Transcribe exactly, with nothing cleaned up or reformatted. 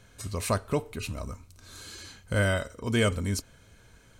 utav schackklockor som jag hade. Eh, och det är egentligen